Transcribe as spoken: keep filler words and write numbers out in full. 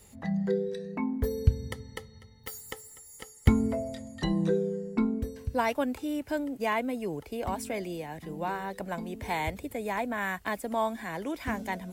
หลายคนที่เพิ่งย้ายมาอยู่ที่ออสเตรเลียหรือว่ากำลังมีแผนที่จะย้ายมาอาจจะมองหาลู่ทางการท